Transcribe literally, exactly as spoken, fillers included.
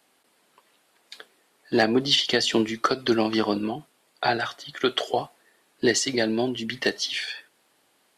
La modification du code de l'environnement, à l'article trois, laisse également dubitatif.